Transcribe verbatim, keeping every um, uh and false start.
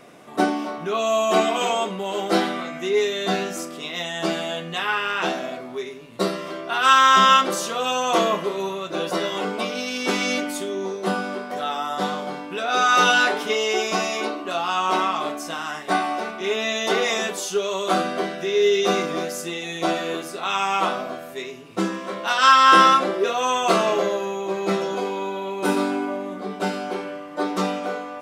No more, this cannot wait. I'm sure there's no need to complicate our time. It's sure this is our fate. I'm yours.